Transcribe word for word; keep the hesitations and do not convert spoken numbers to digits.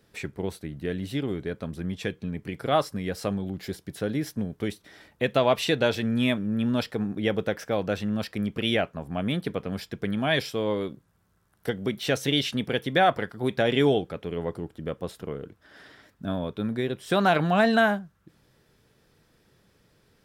вообще просто идеализируют, я там замечательный, прекрасный, я самый лучший специалист, ну, то есть это вообще даже не немножко, я бы так сказал, даже немножко неприятно в моменте, потому что ты понимаешь, что как бы сейчас речь не про тебя, а про какой-то ореол, который вокруг тебя построили. Вот, он говорит, все нормально,